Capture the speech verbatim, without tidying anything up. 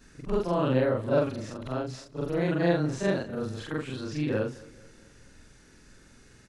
He puts on an air of levity sometimes, but there ain't a man in the Senate knows the scriptures as he does.